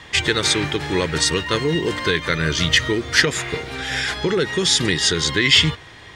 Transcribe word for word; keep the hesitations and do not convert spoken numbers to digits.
Ještě na soutoku Labe s Vltavou obtékané říčkou Pšovkou. Podle Kosmy se zdejší